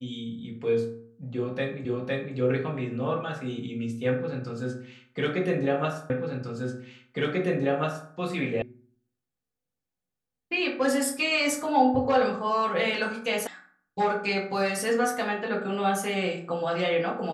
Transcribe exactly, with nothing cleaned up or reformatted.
y y pues yo te yo te yo rijo mis normas y y mis tiempos, entonces creo que tendría más tiempos, entonces creo que tendría más posibilidad. Sí, pues es que es como un poco a lo mejor, eh, lógica esa, porque, pues, es básicamente lo que uno hace como a diario, ¿no? Como